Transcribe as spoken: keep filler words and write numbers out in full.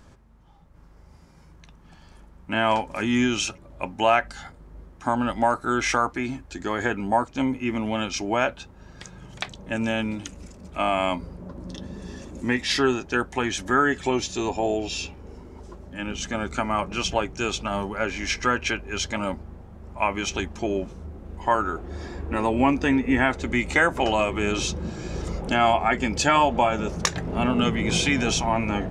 Now I use a black permanent marker Sharpie to go ahead and mark them even when it's wet, and then um, make sure that they're placed very close to the holes, and it's going to come out just like this. Now as you stretch it, it's going to obviously pull harder. Now the one thing that you have to be careful of is, now I can tell by the, I don't know if you can see this on the